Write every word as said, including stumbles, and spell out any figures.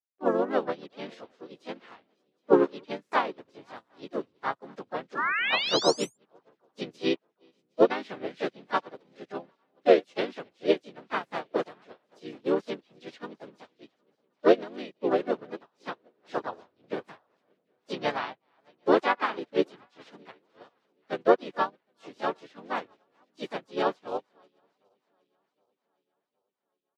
不如论文一篇，手术一千台，不如一篇赛的现象一度引发公众关注，饱受诟病。近期，湖南省人社厅发布的通知中，对全省职业技能大赛获奖者给予优先评职称等奖励，为能力不为论文的导向，受到网民热赞。近年来，国家大力推进职称改革，很多地方取消职称外语，计算机要求